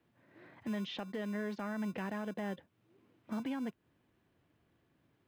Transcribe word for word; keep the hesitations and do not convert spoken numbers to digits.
and then shoved it under his arm and got out of bed. I'll be on the